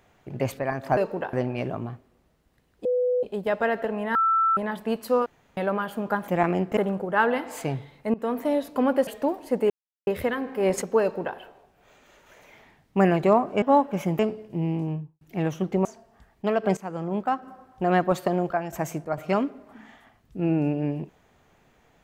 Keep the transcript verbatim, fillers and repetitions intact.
de esperanza de cura del mieloma. Y ya para terminar, bien has dicho, el mieloma es un cáncer incurable. Sí. Entonces, ¿cómo te sientes tú si te dijeran que se puede curar? Bueno, yo algo que sentí mmm, en los últimos... No lo he pensado nunca, no me he puesto nunca en esa situación. Mmm,